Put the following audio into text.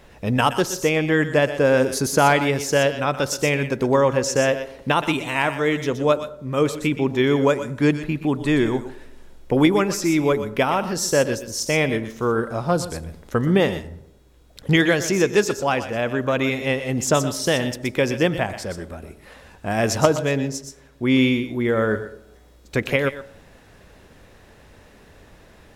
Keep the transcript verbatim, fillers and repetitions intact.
And not the standard that the society has set, not the standard that the world has set, not the average of what most people do, what good people do, but we want to see what God has set as the standard for a husband, for men. And you're going to see that this applies to everybody in, in some sense because it impacts everybody. As husbands, we we are to care